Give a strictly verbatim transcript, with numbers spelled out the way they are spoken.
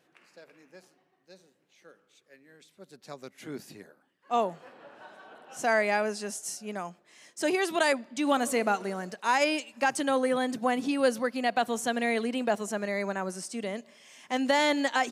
Stephanie, this, this is church, and you're supposed to tell the truth here. Oh, sorry, I was just, you know. So here's what I do want to say about Leland. I got to know Leland when he was working at Bethel Seminary, leading Bethel Seminary when I was a student. And then uh,